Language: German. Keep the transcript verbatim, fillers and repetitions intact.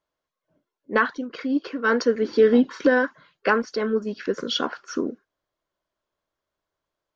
Nach dem Krieg wandte sich Rietzler ganz der Musikwissenschaft zu.